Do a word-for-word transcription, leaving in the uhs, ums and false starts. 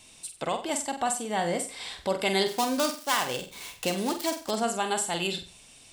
propias capacidades, porque en el fondo sabe que muchas cosas van a salir